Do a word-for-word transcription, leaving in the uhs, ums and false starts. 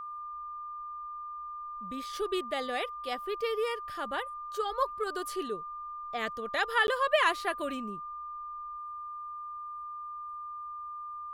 বিশ্ববিদ্যালয়ের ক্যাফেটেরিয়ার খাবার চমকপ্রদ ছিল। এতটা ভালো হবে আশা করিনি!